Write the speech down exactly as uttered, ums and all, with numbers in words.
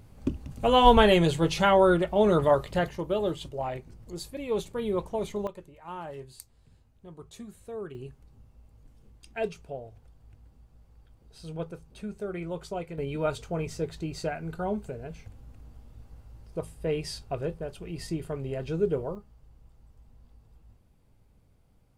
Hello, my name is Rich Howard, owner of Architectural Builder Supply. This video is to bring you a closer look at the Ives number two thirty edge pole. This is what the two thirty looks like in a U S twenty sixty satin chrome finish. The face of it, that's what you see from the edge of the door.